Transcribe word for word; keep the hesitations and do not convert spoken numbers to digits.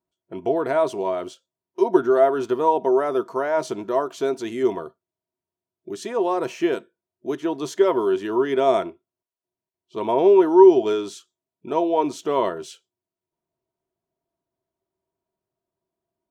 and bored housewives, Uber drivers develop a rather crass and dark sense of humor. We see a lot of shit, which you'll discover as you read on. So my only rule is, no one stars.